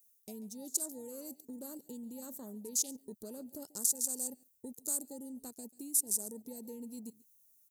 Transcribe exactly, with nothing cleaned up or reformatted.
एनजीओच्या वळेरेंत उडान India foundation उपलब्ध आसा जाल्यार उपकार करून ताका तीस हजार रुपया देणगी दी.